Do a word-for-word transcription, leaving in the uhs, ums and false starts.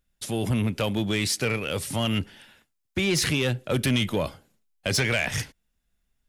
Volgende met Thabo Bester van P S G Outeniqua. Is ek reg?